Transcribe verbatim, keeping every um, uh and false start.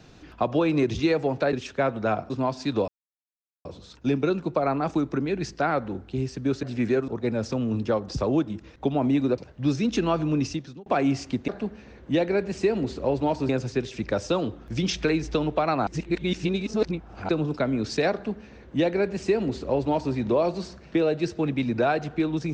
A boa energia é a vontade certificada dos nossos idosos. Lembrando que o Paraná foi o primeiro estado que recebeu o selo de viver da Organização Mundial de Saúde como amigo da, dos vinte e nove municípios no país que tem, e agradecemos aos nossos essa certificação. vinte e três estão no Paraná. Estamos no caminho certo e agradecemos aos nossos idosos pela disponibilidade, pelos